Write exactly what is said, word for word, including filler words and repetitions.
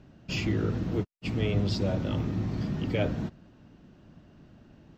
here, which means that um, you got